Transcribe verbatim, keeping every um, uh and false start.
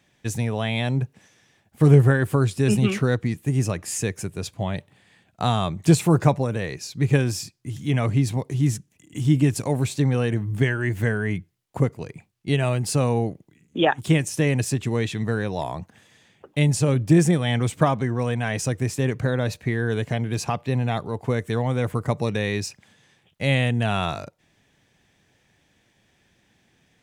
Disneyland for their very first Disney mm-hmm. trip. You think he's like six at this point, um, just for a couple of days because, you know, he's, he's, he gets overstimulated very, very quickly, you know, and so yeah, you can't stay in a situation very long. And so Disneyland was probably really nice. Like they stayed at Paradise Pier. They kind of just hopped in and out real quick. They were only there for a couple of days. And, uh,